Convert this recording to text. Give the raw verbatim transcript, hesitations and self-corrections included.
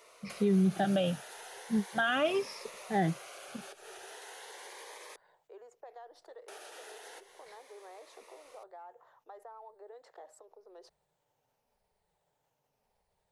o filme também. Mas, é. Eles pegaram os estereótipos, né, do México, jogaram, mas há uma grande questão com os mexicos.